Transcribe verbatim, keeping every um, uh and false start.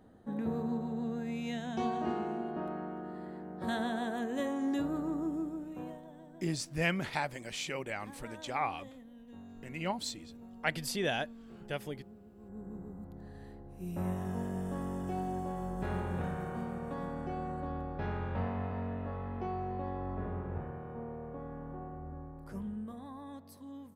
Is them having a showdown for the job in the off season. I can see that. Definitely could. Yeah.